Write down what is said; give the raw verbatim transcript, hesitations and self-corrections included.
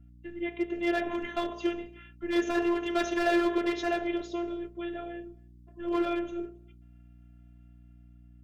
Tendría que tener algunas opciones, pero esa de motivación a algo con ella la miro solo después de la vuelta.